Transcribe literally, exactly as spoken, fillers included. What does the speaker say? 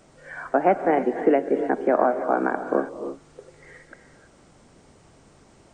A hetvenedik születésnapja alkalmából.